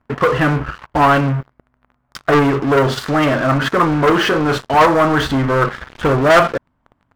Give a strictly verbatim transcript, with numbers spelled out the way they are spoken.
to put him on a little slant. And I'm just going to motion this R one receiver to the left.